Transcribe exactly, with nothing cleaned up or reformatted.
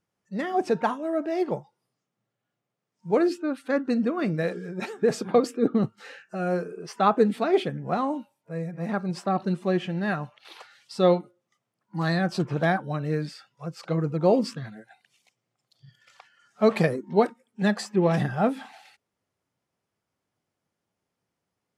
Now it's a dollar a bagel. What has the Fed been doing? They're supposed to uh, stop inflation. Well, they, they haven't stopped inflation now. So my answer to that one is, let's go to the gold standard. Okay, what next do I have?